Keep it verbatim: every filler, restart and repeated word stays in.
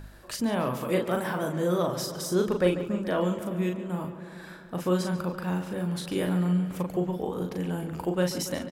Voksne og forældrene har været med og, og siddet på bænken der uden for hytten og, og fået sig en kop kaffe, og måske er der nogen fra grupperådet eller en gruppeassistent.